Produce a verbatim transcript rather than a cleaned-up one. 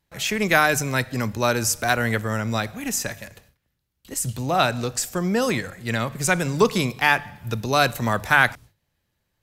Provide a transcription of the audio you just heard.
shooting guys and like, you know, blood is spattering everywhere. And I'm like, wait a second. This blood looks familiar, you know, because I've been looking at the blood from our pack.